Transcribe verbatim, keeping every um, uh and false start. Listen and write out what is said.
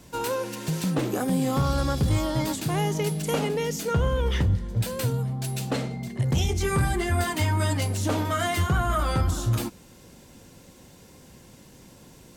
Got me all of my feelings, why is it taking this long? I need you running, running, running to my